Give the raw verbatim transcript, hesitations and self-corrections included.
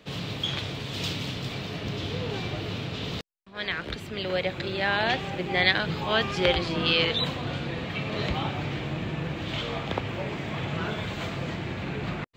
هون على قسم الورقيات بدنا ناخذ جرجير.